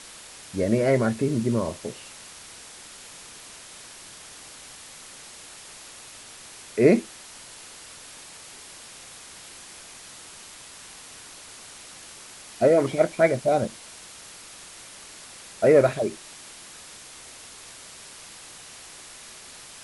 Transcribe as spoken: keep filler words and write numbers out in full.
يعني ايه قايم على الفهم؟ دي ما اعرفهاش. ايه؟ ايوه مش عارف حاجه فعلا. ايوه ده حقيقي.